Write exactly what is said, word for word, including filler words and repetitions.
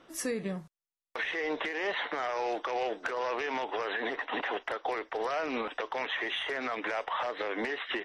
целью. Вообще интересно, у кого в голове мог возникнуть вот такой план в таком священном для абхазов месте